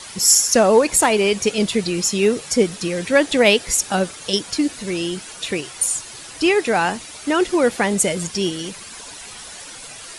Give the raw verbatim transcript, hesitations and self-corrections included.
So excited to introduce you to Deirdre Drakes of eight two three Treats. Deirdre, known to her friends as Dee,